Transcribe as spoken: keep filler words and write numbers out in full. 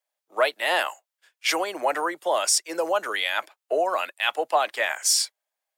right now. Join Wondery Plus in the Wondery app or on Apple Podcasts.